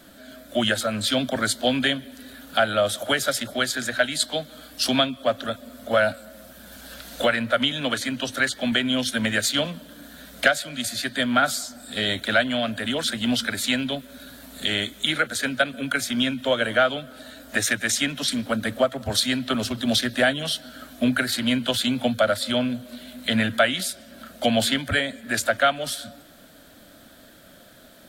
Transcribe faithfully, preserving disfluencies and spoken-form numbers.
cuya sanción corresponde a las juezas y jueces de Jalisco, suman cuarenta mil novecientos tres convenios de mediación, casi un diecisiete más eh, que el año anterior, seguimos creciendo eh, y representan un crecimiento agregado de setecientos cincuenta y cuatro por ciento en los últimos siete años, un crecimiento sin comparación en el país. Como siempre destacamos,